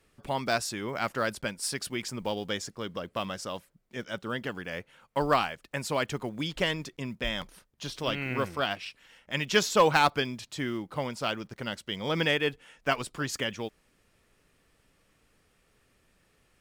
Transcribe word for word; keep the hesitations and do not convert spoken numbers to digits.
Pombasu, after I'd spent six weeks in the bubble, basically like by myself at the rink every day, arrived. And so I took a weekend in Banff just to like mm. refresh. And it just so happened to coincide with the Canucks being eliminated. That was pre-scheduled.